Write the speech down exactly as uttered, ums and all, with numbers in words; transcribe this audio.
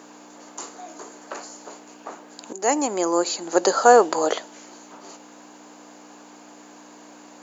даня милохин выдыхаю боль